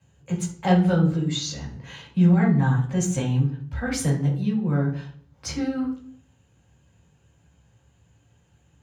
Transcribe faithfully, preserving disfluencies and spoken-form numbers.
It's evolution. You are not the same person that you were two